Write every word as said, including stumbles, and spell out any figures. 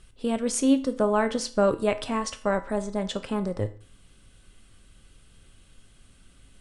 He had received the largest vote yet cast for a presidential candidate.